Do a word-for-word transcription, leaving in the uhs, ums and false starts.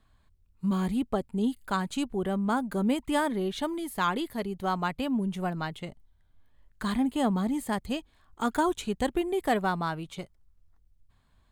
મારી પત્ની કાંચીપુરમમાં ગમે ત્યાં રેશમની સાડી ખરીદવા માટે મૂંઝવણમાં છે કારણ કે અમારી સાથે અગાઉ છેતરપિંડી કરવામાં આવી છે.